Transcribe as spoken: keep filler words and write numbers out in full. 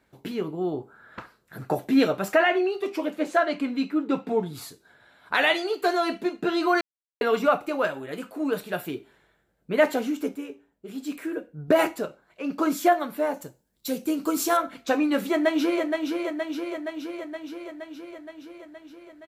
Pire, gros. Encore pire, parce qu'à la limite, tu aurais fait ça avec un véhicule de police. À la limite, on aurait pu rigoler. Alors je dis, ah putain, ouais, ouais, il a des couilles, ce qu'il a fait. Mais là, tu as juste été ridicule, bête, inconscient en fait. Tu as été inconscient, tu as mis une vie en danger, en danger, en danger, en danger, en danger, en danger, en danger, en danger, en danger.